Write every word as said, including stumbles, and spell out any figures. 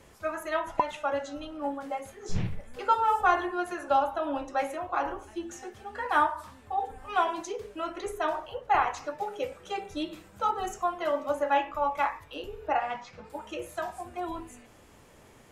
pra você não ficar de fora de nenhuma dessas dicas. E como é um quadro que vocês gostam muito, vai ser um quadro fixo aqui no canal, com o nome de Nutrição em Prática. Por quê? Porque aqui todo esse conteúdo você vai colocar em prática, porque são conteúdos